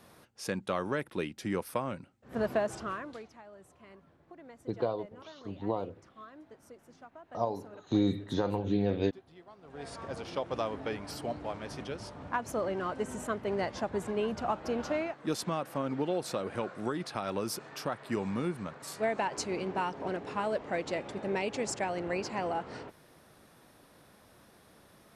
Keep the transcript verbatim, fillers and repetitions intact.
sent directly to your phone. For the first time, retailers can put a message out there, not only at a time that suits the shopper, but also at a que já não vinha ver. Do you run the risk as a shopper they were being swamped by messages? Absolutely not. This is something that shoppers need to opt into. Your smartphone will also help retailers track your movements. We're about to embark on a pilot project with a major Australian retailer.